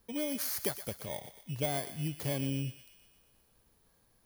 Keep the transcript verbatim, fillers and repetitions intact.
really skeptical that you can